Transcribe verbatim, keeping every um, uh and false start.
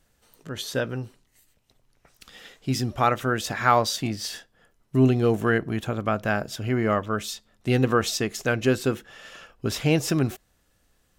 Verse seven. He's in Potiphar's house. He's ruling over it. We talked about that. So here we are, verse the end of verse six. Now Joseph was handsome and